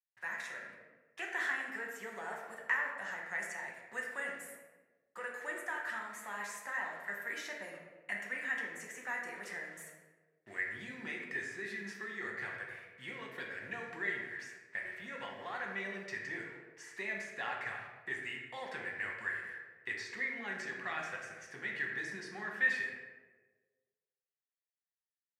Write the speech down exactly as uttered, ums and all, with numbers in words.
Factory. Get the high-end goods you love without the high price tag with Quince. Go to quince.com slash style for free shipping and three hundred sixty-five day returns. When you make decisions for your company, you look for the no-brainers. And if you have a lot of mailing to do, Stamps dot com is the ultimate no-brainer. It streamlines your processes to make your business more efficient